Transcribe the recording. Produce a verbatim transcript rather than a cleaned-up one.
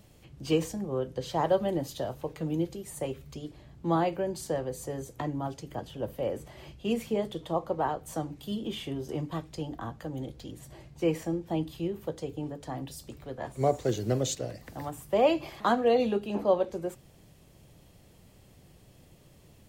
Jason Wood, the Shadow Minister for Community Safety, Migrant Services and Multicultural Affairs. He's here to talk about some key issues impacting our communities. Jason, thank you for taking the time to speak with us. My pleasure. Namaste. Namaste. I'm really looking forward to this